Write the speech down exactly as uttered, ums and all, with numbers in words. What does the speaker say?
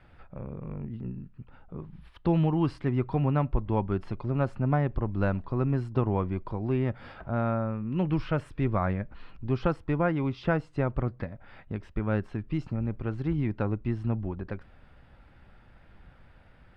в тому руслі, в якому нам подобається, коли в нас немає проблем, коли ми здорові, коли ну, душа співає. Душа співає у щастя про те, як співається в пісні, вони прозріють, але пізно буде. Так